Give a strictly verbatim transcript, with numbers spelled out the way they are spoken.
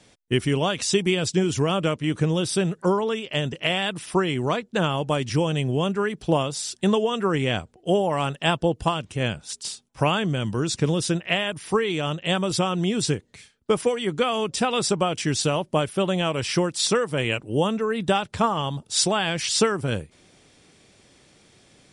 If you like C B S News Roundup, you can listen early and ad-free right now by joining Wondery Plus in the Wondery app or on Apple Podcasts. Prime members can listen ad-free on Amazon Music. Before you go, tell us about yourself by filling out a short survey at Wondery dot com slash survey.